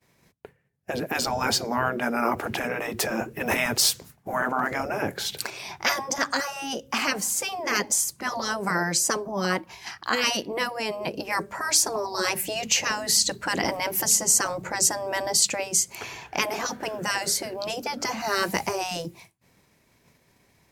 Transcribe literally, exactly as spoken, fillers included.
as, as a lesson learned and an opportunity to enhance wherever I go next. And I have seen that spill over somewhat. I know in your personal life you chose to put an emphasis on prison ministries and helping those who needed to have a